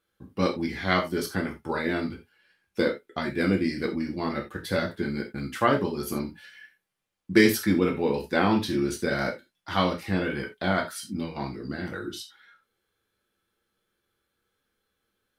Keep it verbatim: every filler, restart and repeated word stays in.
but we have this kind of brand, that identity that we want to protect, and, and tribalism. Basically what it boils down to is that how a candidate acts no longer matters.